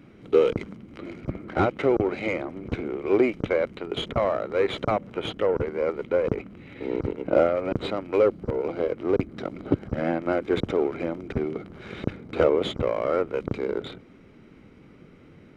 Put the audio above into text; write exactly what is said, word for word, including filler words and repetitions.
The, I told him to leak that to the Star. They stopped the story the other day. Uh, that some liberal had leaked them, and I just told him to tell the Star that there's